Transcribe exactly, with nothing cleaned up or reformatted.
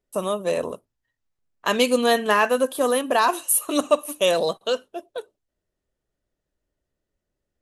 essa novela. Amigo, não é nada do que eu lembrava essa novela.